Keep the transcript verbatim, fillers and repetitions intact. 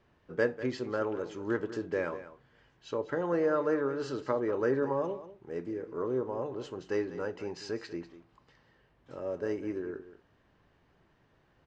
the bent piece of metal that's riveted down. So apparently uh, later, this is probably a later model, maybe an earlier model. This one's dated nineteen sixty. Uh, they either